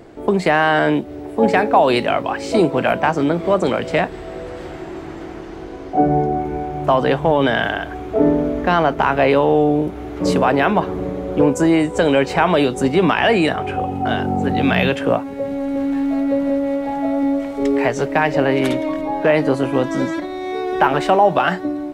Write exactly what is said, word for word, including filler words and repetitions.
风险风险高一点吧，辛苦点，但是能多挣点钱。到最后呢，干了大概有七八年吧，用自己挣点钱嘛，又自己买了一辆车，嗯，自己买个车，开始干起来，个人就是说，当个小老板。